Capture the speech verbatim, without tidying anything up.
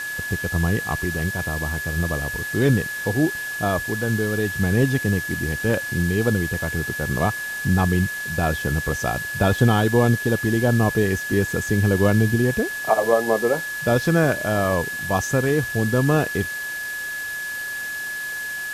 එක තමයි අපි දැන් කතා බහ කරන්න බලාපොරොත්තු වෙන්නේ. ඔහු ෆුඩ් ඇන්ඩ් බෙවරේජ් මැනේජර් කෙනෙක් විදිහට මේ වන විට කටයුතු කරනවා නමින් දර්ශන ප්‍රසාද්. දර්ශන ආයුබෝවන් කියලා පිළිගන්නවා අපේ එස් බී එස් සිංහල ගුවන්විදුලියට. ආයුබෝවන් මధుර. දර්ශන වසරේ හොඳම